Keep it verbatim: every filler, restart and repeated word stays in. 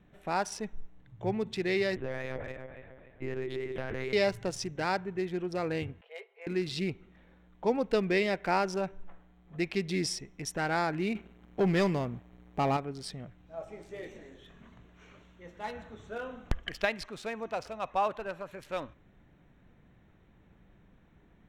face, como tirei a esta cidade de Jerusalém, que elegi, como também a casa de que disse, estará ali o meu nome. Palavras do Senhor. Assim seja. Está em discussão, está em discussão e votação a pauta dessa sessão.